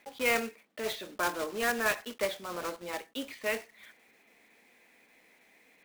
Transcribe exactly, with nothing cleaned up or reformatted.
też bawełniana i też mamy rozmiar X S.